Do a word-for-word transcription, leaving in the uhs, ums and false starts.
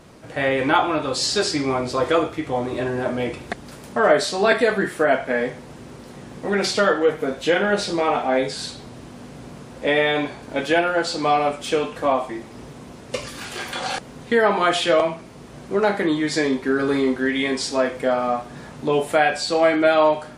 Frappe, and not one of those sissy ones like other people on the internet make. Alright, so like every frappe, we're going to start with a generous amount of ice and a generous amount of chilled coffee. Here on my show, we're not going to use any girly ingredients like uh, low-fat soy milk